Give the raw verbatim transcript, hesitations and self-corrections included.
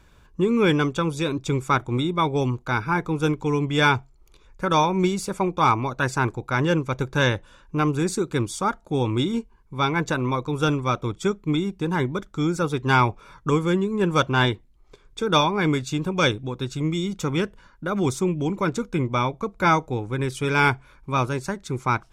Những người nằm trong diện trừng phạt của Mỹ bao gồm cả hai công dân Colombia. Theo đó, Mỹ sẽ phong tỏa mọi tài sản của cá nhân và thực thể nằm dưới sự kiểm soát của Mỹ và ngăn chặn mọi công dân và tổ chức Mỹ tiến hành bất cứ giao dịch nào đối với những nhân vật này. Trước đó, ngày mười chín tháng bảy, Bộ Tài chính Mỹ cho biết đã bổ sung bốn quan chức tình báo cấp cao của Venezuela vào danh sách trừng phạt